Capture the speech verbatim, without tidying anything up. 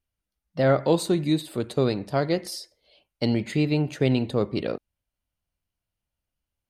They are also used for towing targets and retrieving training torpedoes.